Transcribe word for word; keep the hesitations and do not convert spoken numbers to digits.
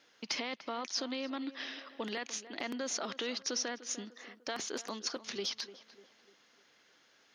wahrzunehmen und letzten Endes auch durchzusetzen. Das ist unsere Pflicht.